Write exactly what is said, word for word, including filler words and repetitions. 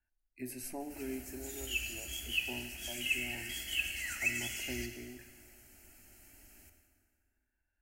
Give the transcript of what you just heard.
is a song written and original performed by John Armatrading.